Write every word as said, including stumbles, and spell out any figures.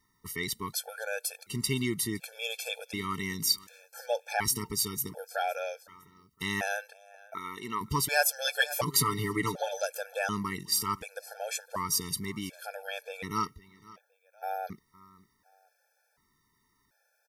Facebook. So we're going to continue to communicate with the audience, promote past episodes that we're proud of, and, uh, you know, plus we had some really great folks on here. We don't want to let them down by stopping the promotion process, maybe kind of ramping it up. Um,